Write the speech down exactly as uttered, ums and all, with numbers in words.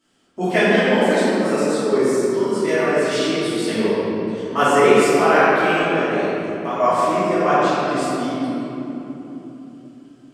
Porque a minha mão fez todas essas coisas, todas vieram a existir, diz o Senhor. Mas eis para quem eu venho, para o aflito e abatido de espírito,